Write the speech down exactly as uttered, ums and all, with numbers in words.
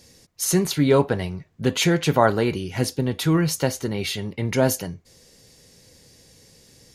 Since reopening, the Church of Our Lady has been a tourist destination in Dresden.